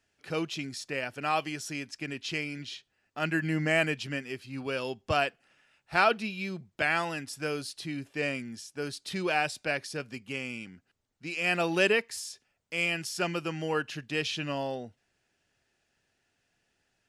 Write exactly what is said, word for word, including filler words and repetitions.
coaching staff, and obviously it's going to change under new management, if you will, but how do you balance those two things, those two aspects of the game, the analytics and some of the more traditional